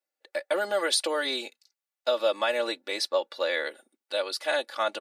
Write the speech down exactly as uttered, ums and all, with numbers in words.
I remember a story of a minor league baseball player that was kind of contemplating